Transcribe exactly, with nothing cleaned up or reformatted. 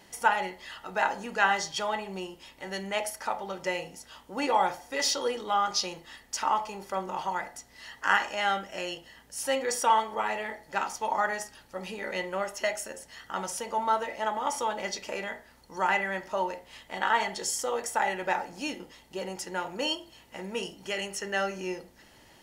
Excited about you guys joining me in the next couple of days. We are officially launching Talking from the Heart. I am a singer-songwriter, gospel artist from here in North Texas. I'm a single mother, and I'm also an educator, writer, and poet. And I am just so excited about you getting to know me and me getting to know you.